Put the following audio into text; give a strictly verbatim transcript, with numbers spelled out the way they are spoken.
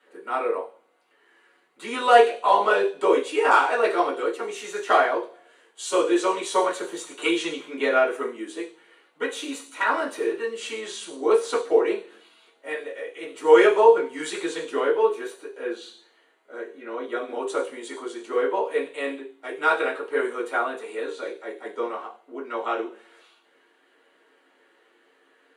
Not at all. Do you like Alma Deutsch? Yeah, I like Alma Deutsch. I mean, she's a child, so there's only so much sophistication you can get out of her music. But she's talented and she's worth supporting and enjoyable. The music is enjoyable, just as uh, you know, young Mozart's music was enjoyable. And and I, not that I'm comparing her talent to his. I I, I don't know, how, wouldn't know how to.